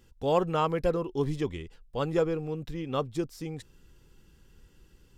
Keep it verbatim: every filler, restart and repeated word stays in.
কর না মেটানোর অভিযোগে পঞ্জাবের মন্ত্রী নভজোত সিং